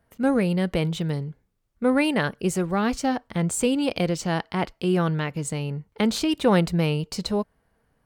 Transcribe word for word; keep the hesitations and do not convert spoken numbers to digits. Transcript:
Marina Benjamin. Marina is a writer and senior editor at Aeon magazine, and she joined me to talk